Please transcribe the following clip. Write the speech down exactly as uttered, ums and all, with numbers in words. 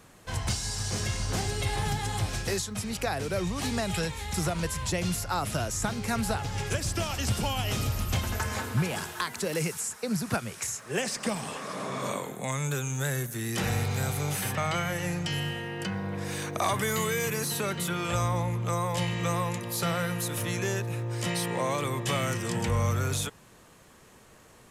Ist schon ziemlich geil, oder? Rudimental zusammen mit James Arthur. Sun Comes Up. Let's start this party. Mehr aktuelle Hits im Supermix. Let's go. I wondered maybe they never find me. I've been waiting such a long, long, long time to feel it. Swallowed by the waters.